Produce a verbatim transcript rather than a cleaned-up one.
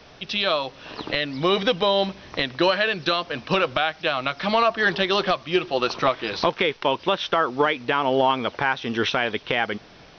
P T O and move the boom and go ahead and dump and put it back down. Now come on up here and take a look how beautiful this truck is. Okay folks, let's start right down along the passenger side of the cabin.